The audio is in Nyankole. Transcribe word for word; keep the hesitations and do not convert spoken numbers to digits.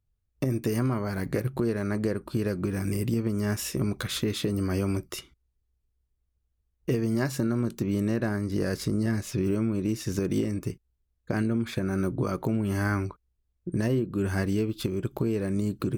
Ente y'amabara garikwera n'agarikwiragura nerya ebinyaatsi omu kasheeshe enyima y'omuti. Ebinyaatsi n'omuti biine erangi ya kinyaatsi biri omu irisizo ry'ente kandi omushana nigwaka omu ihangwe. N'ahaiguru hariyo ebicu birikwera n'iguru